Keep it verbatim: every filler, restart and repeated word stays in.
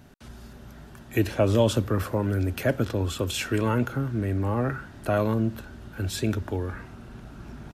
It has also performed in the capitals of Sri Lanka, Myanmar, Thailand and Singapore.